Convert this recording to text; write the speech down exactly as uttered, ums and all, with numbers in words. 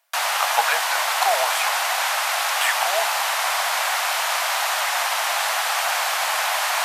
un problème de corrosion. Du coup,